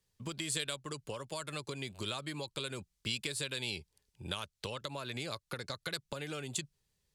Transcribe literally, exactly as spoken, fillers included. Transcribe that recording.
కలుపు తీసేటప్పుడు పొరపాటున కొన్ని గులాబీ మొక్కలను పీకేసాడని నా తోటమాలిని అక్కడికక్కడే పనిలోంచి